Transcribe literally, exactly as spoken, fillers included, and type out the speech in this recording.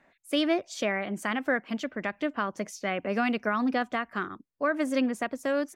Save it, share it, and sign up for a pinch of productive politics today by going to girl in the gov dot com or visiting this episode's